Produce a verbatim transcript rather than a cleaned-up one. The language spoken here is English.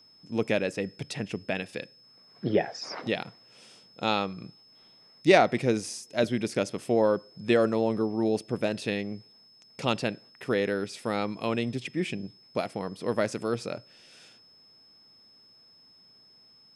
look at it as a potential benefit. Yes. Yeah. Um, yeah, because as we've discussed before, there are no longer rules preventing content creators from owning distribution platforms or vice versa.